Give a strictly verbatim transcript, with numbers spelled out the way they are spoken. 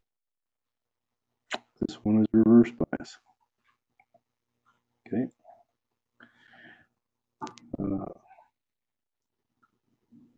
This one is reverse bias. Okay. Uh,